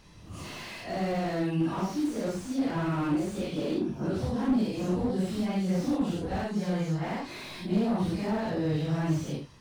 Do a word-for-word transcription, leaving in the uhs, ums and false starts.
Euh, ensuite, c'est aussi un S C L K. Le programme est en cours de finalisation, je ne peux pas vous dire les horaires, mais en tout cas, euh, il y aura un essai.